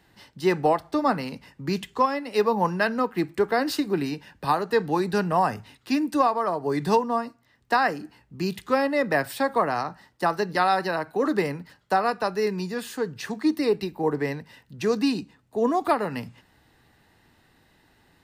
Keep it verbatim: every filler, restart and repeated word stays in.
যে বর্তমানে বিটকয়েন এবং অন্যান্য ক্রিপ্টোকারেন্সিগুলি ভারতে বৈধ নয়, কিন্তু আবার অবৈধও নয়। তাই বিটকয়েনে ব্যবসা করা যাদের যারা যারা করবেন তারা তাদের নিজস্ব ঝুঁকিতে এটি করবেন। যদি কোনো কারণে